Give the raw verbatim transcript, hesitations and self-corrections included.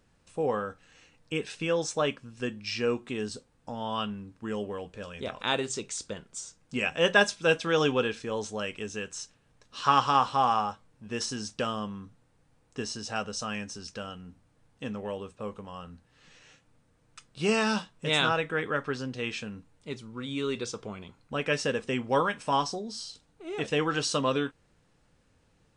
Four, it feels like the joke is on real world paleontology. Yeah, at its expense. Yeah, it, that's that's really what it feels like. Is it's ha ha ha. This is dumb. This is how the science is done in the world of Pokemon. Yeah, it's yeah. not a great representation. It's really disappointing. Like I said, if they weren't fossils, yeah. if they were just some other